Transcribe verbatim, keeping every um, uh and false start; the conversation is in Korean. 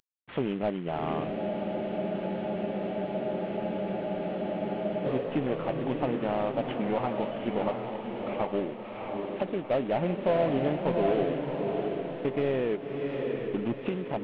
인간이냐. 루틴을 가지고 사느냐가 중요한 것이기도 하고, 사실 나 야행성 이면서도 되게 루틴